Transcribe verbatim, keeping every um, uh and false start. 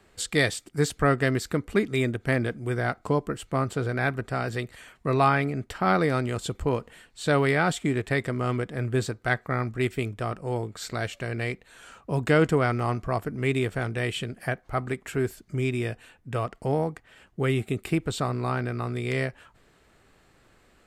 Guest. This program is completely independent without corporate sponsors and advertising, relying entirely on your support. So we ask you to take a moment and visit backgroundbriefing.org slash donate or go to our nonprofit media foundation at public truth media dot org where you can keep us online and on the air.